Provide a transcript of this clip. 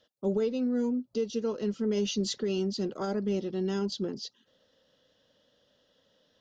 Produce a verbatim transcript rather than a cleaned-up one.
A waiting room, digital information screens, and automated announcements.